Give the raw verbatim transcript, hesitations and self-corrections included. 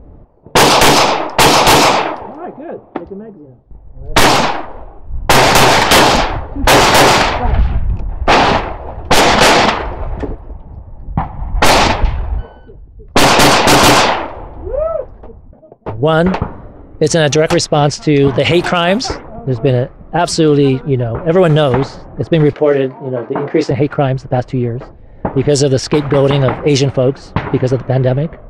Alright, good. Take the magazine out. One, it's in a direct response to the hate crimes. There's been a absolutely, you know, everyone knows, it's been reported, you know, the increase in hate crimes the past two years because of the scapegoating of Asian folks because of the pandemic.